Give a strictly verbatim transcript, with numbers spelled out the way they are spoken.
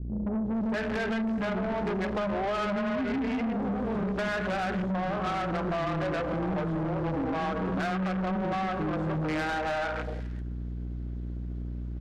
كذبت ثمود بطغواها بعد أشقاها فقال لهم رسول الله ناقة الله وسقياها